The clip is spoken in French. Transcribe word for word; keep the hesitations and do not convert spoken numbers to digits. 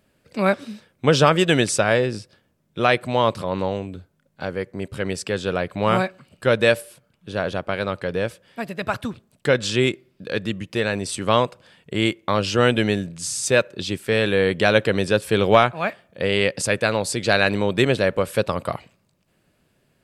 Ouais. Moi, janvier deux mille seize, Like-moi entre en ondes avec mes premiers sketchs de Like-moi. Ouais. Codef, j'a- j'apparais dans Codef. Ouais, t'étais partout. Code G a débuté l'année suivante. Et en juin deux mille dix-sept, j'ai fait le Gala Comédia de Phil Roy. Ouais. Et ça a été annoncé que j'allais animer au D, mais je ne l'avais pas fait encore.